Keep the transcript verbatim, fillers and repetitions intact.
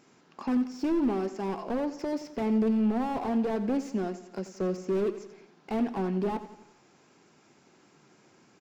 Consumers are also spending more on their business associates and on their